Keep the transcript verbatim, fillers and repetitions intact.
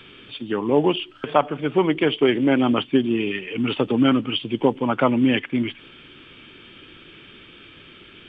γεωλόγος. Θα απευθυνθούμε και στο ΕΓΜΕ να μας στείλει εμπεριστατωμένο περιστατικό που να κάνω μια εκτίμηση